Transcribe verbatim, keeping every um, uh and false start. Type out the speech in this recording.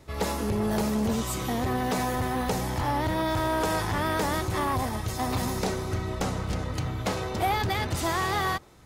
lonely time.